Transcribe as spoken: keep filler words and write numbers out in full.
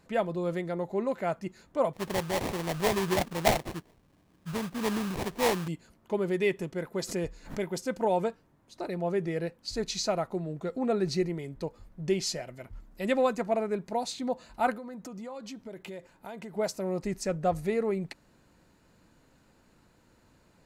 sappiamo dove vengano collocati, però potrebbe essere una buona idea provarci. ventuno millisecondi, come vedete, per queste, per queste prove. Staremo a vedere se ci sarà comunque un alleggerimento dei server. E andiamo avanti a parlare del prossimo argomento di oggi, perché anche questa è una notizia davvero incredibile.